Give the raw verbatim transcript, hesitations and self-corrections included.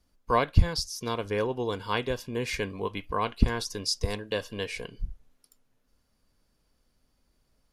Broadcasts not available in high definition will be broadcast in standard definition.